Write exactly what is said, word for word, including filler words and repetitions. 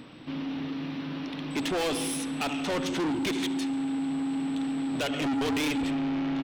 It was a thoughtful gift that embodied